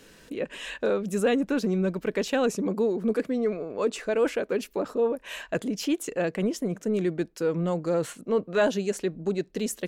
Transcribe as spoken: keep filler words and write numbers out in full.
Я в дизайне тоже немного прокачалась и могу, ну, как минимум, очень хорошее от очень плохого отличить. Конечно, никто не любит много... Ну, даже если будет три строки